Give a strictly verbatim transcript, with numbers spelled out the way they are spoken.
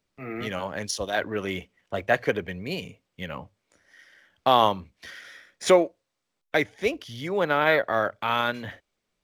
mm-hmm. you know, and so that really, like, that could have been me, you know. Um, so I think you and I are on